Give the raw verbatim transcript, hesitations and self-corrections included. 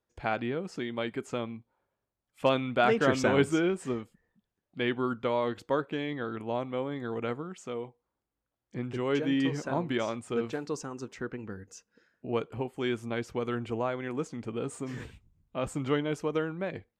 patio, so you might get some fun background noises of neighbor dogs barking or lawn mowing or whatever. So enjoy the, the sounds, ambiance of the gentle sounds of chirping birds. What hopefully is nice weather in July when you're listening to this, and us enjoying nice weather in May.